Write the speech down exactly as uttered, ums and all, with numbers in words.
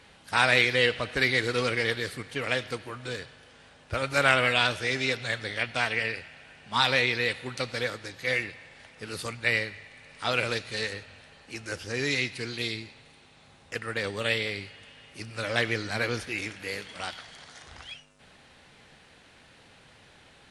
காலையிலே பத்திரிகை நிருபர்கள் என்னை சுற்றி வளைத்துக் கொண்டு பிறந்தநாள் விழா செய்தி என்ன என்று கேட்டார்கள். மாலையிலே கூட்டத்திலே வந்து கேள் என்று சொன்னேன். அவர்களுக்கு இந்த செய்தியை சொல்லி என்னுடைய உரையை இந்த அளவில் நிறைவு செய்கின்றேன். வணக்கம்.